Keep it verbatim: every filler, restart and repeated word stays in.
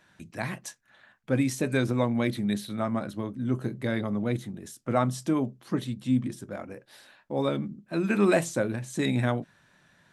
that. But he said there was a long waiting list and I might as well look at going on the waiting list. But I'm still pretty dubious about it, although a little less so, seeing how